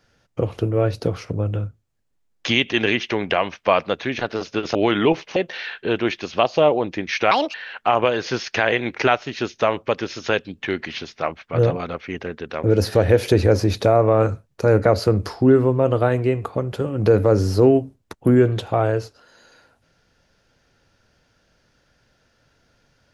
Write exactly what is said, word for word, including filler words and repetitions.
Doch, dann war ich doch schon mal da. Geht in Richtung Dampfbad. Natürlich hat es das hohe Luftfett äh, durch das Wasser und den Stein, aber es ist kein klassisches Dampfbad, es ist halt ein türkisches Dampfbad, Ja. aber da fehlt halt der Aber Dampf. das war heftig, als ich da war. Da gab es so einen Pool, wo man reingehen konnte und der war so brühend heiß.